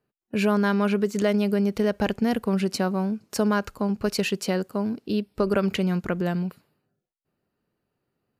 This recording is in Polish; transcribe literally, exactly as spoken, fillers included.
Żona może być dla niego nie tyle partnerką życiową, co matką, pocieszycielką i pogromczynią problemów.